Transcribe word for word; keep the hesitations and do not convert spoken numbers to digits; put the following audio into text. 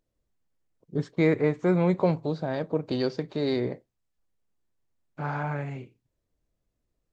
Es que esta es muy confusa, ¿eh? Porque yo sé que... Ay.